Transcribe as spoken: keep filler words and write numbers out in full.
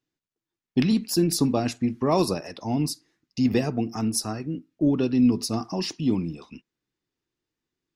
Beliebt sind zum Beispiel Browser-Add-ons, die Werbung anzeigen oder den Nutzer ausspionieren.